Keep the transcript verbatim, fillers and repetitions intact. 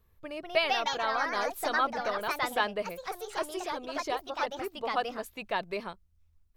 ਆਪਣੇ ਭੈਣਾਂ ਭਰਾਵਾਂ ਨਾਲ ਸਮਾਂ ਬਿਤਾਉਣਾ ਪਸੰਦ ਹੈ। ਅਸੀਂ ਹਮੇਸ਼ਾ ਇਕੱਠੇ ਬਹੁਤ ਮਸਤੀ ਕਰਦੇ ਹਾਂ।